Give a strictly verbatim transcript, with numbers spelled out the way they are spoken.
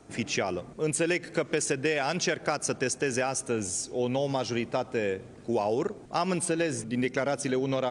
oficială. Înțeleg că P S D a încercat să testeze astăzi o nouă majoritate cu AUR. Am înțeles din declarațiile unora